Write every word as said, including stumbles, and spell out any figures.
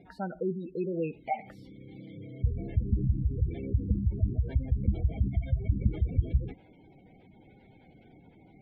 on O D eight oh eight X.